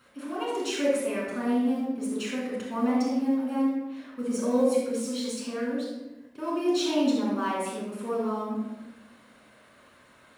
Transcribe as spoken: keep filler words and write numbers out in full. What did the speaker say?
If one of the tricks they are playing him is the trick of tormenting him again with his old superstitious terrors, there will be a change in our lives here before long.